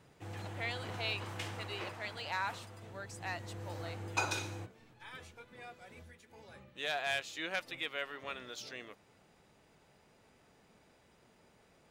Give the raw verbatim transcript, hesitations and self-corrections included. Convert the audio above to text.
Apparently, hey, Kennedy, apparently Ash works at Chipotle. Ash, hook me up. I need free Chipotle. Yeah, Ash, you have to give everyone in the stream a